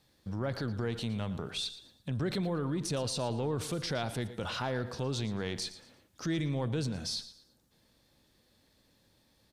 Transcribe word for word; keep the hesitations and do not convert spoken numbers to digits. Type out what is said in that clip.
record-breaking numbers. And brick-and-mortar retail saw lower foot traffic but higher closing rates, creating more business.